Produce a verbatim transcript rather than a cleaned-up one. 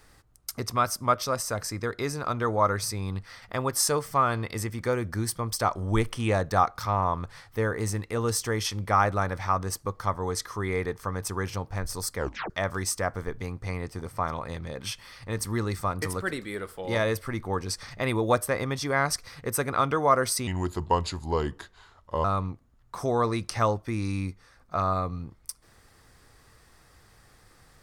It's much, much less sexy. There is an underwater scene. And what's so fun is if you go to goosebumps dot wikia dot com, there is an illustration guideline of how this book cover was created from its original pencil sketch, every step of it being painted through the final image. And it's really fun to it's look. It's pretty beautiful. Yeah, it is pretty gorgeous. Anyway, what's that image, you ask? It's like an underwater scene with a bunch of like uh... um, corally, kelpy, um...